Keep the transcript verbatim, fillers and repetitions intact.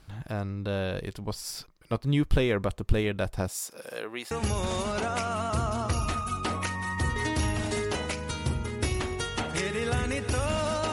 and uh, it was not a new player, but a player that has uh, recently.